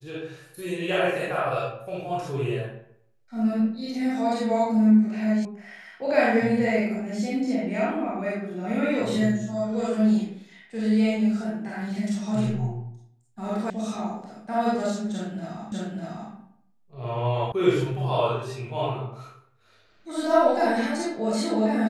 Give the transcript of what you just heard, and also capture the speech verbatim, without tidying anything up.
就是最近这压力太大了，哐哐抽烟。可能一天好几包可能不太行，我感觉你得可能先减量吧，我也不知道，因为有些人嗯说，如果说你就是烟瘾很大，一天抽好几包，嗯，然后突然不好的，但我也不知道是不是真的啊，真的啊，哦，会有什么不好的情况呢？不知道，我感觉他这，我其实我感觉